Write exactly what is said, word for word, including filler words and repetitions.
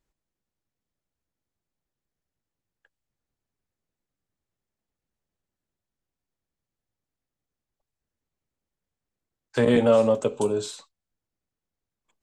Sí, no, no te apures.